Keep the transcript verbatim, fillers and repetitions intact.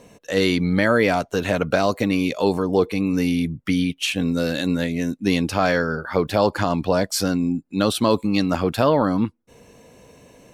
a Marriott that had a balcony overlooking the beach and the and the the entire hotel complex, and no smoking in the hotel room.